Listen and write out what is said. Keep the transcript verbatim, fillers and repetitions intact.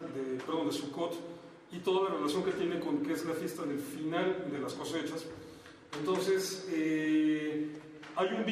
de, perdón, de Sukkot, y toda la relación que tiene con que es la fiesta del final de las cosechas. Entonces, eh, hay un